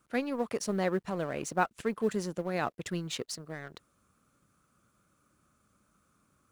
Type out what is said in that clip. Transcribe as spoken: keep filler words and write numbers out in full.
Train your rockets on their repel arrays about three quarters of the way up between ships and ground.